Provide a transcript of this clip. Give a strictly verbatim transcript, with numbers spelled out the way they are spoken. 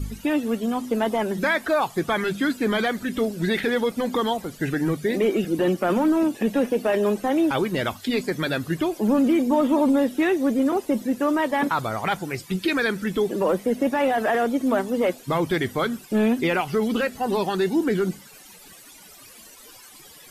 Monsieur, je vous dis non, c'est madame. D'accord, c'est pas monsieur, c'est madame plutôt. Vous écrivez votre nom comment? Parce que je vais le noter. Mais je vous donne pas mon nom. Plutôt, c'est pas le nom de famille. Ah oui, mais alors qui est cette madame plutôt? Vous me dites bonjour monsieur, je vous dis non, c'est plutôt madame. Ah bah alors là, faut m'expliquer madame plutôt. Bon, c'est pas grave. Alors dites-moi, vous êtes? Bah au téléphone. Mmh. Et alors, je voudrais prendre rendez-vous, mais je ne...